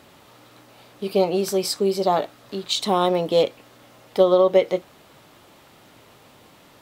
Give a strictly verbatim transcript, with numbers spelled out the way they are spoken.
you can easily squeeze it out each time and get the little bit that